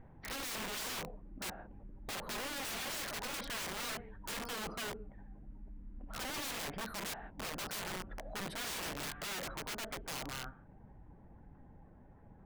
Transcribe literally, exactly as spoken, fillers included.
ถ้าเรารู้แบบแต่เขาไม่รู้เขาไม่ฉลาดเลยเอาจริงคือเขาไม่มีอย่างที่เขาแบบเหมือนว่าเขาคุณชอบอะไรเงี้ยเออเขาก็จะติดต่อมา